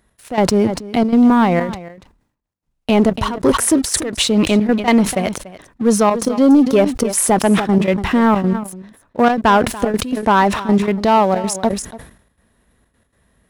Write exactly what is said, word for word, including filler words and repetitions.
feted, and admired, and a public subscription in her benefit resulted in a gift of seven hundred pounds, or about thirty-five hundred dollars of